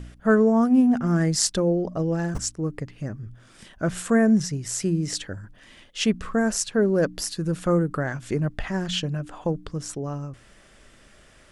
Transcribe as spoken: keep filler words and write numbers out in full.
Her longing eyes stole a last look at him. A frenzy seized her. She pressed her lips to the photograph in a passion of hopeless love.